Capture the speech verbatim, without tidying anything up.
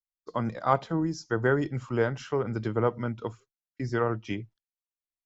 on arteries were very influential in the development of physiology.